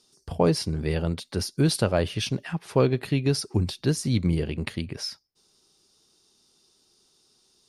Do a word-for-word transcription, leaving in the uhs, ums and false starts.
Preußen während des Österreichischen Erbfolgekrieges und des Siebenjährigen Krieges.